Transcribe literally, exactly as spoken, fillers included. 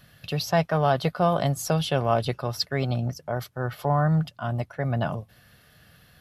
After psychological and sociological screenings are performed on the criminal.